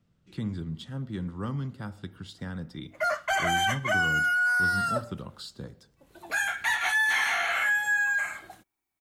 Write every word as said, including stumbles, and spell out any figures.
Kingdom championed Roman Catholic Christianity, whereas Novgorod was an Orthodox state.